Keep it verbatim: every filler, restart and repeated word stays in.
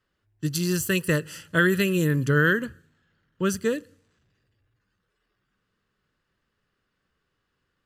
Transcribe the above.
Did Jesus think that everything he endured was good?